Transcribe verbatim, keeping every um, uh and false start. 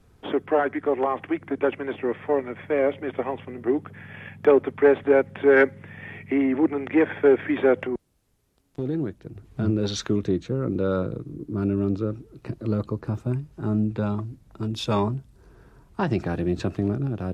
Surprised because last week the Dutch Minister of Foreign Affairs, Mister Hans van den Broek, told the press that uh, he wouldn't give uh, visa to... in Wigton, and there's a school teacher and a man who runs a, a local cafe and uh, and so on. I think I'd have been something like that. I'd